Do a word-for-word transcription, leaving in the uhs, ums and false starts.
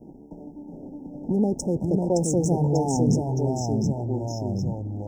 You may take the courses on land.